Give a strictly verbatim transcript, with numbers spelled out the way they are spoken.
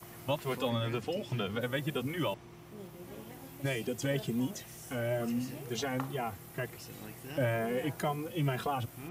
Wat wordt dan de volgende? Weet je dat nu al? Nee, dat weet je niet. Um, er zijn, ja, kijk, uh, ik kan in mijn glazen